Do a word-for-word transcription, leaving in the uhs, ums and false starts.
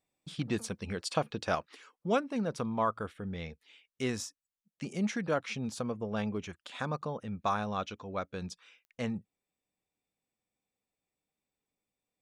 he did something here. It's tough to tell. One thing that's a marker for me is the introduction, some of the language of chemical and biological weapons, and